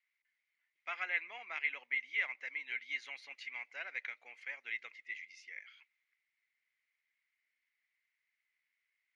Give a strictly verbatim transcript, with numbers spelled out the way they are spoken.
Parallèlement, Marie-Laure Bélier a entamé une liaison sentimentale avec un confrère de l'identité judiciaire.